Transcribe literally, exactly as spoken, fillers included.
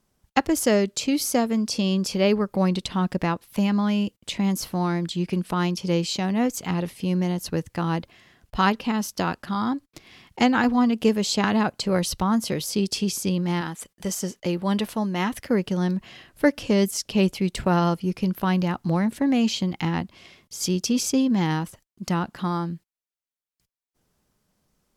Episode two seventeen. Today we're going to talk about Family Transformed. You can find today's show notes at a few minutes with god podcast dot com. And I want to give a shout out to our sponsor, C T C Math. This is a wonderful math curriculum for kids K through twelve. You can find out more information at c t c math dot com.